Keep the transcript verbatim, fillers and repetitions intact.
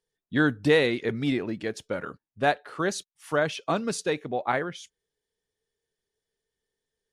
your day immediately gets better. That crisp, fresh, unmistakable Irish